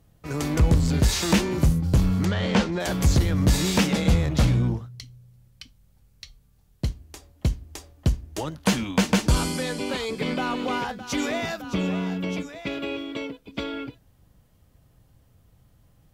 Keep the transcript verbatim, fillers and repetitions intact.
Who knows the truth? Man, that's him, me and you. One, two. I've been thinking about what you have.